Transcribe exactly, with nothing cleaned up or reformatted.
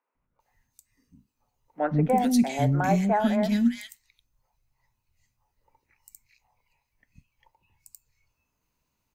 Once again, Once again add my add account my in. Account in.